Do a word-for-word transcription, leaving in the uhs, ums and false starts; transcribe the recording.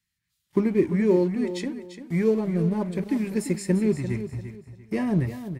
kulübe üye olduğu için üye olanlar ne yapacaktı? yüzde seksenini ödeyecekti. Yani